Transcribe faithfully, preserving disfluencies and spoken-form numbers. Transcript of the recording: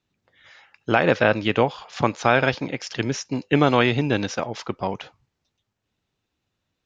Leider werden jedoch von zahlreichen Extremisten immer neue Hindernisse aufgebaut.